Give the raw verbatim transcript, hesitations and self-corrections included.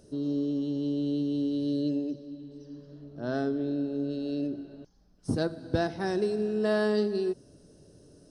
آمين. سبح لله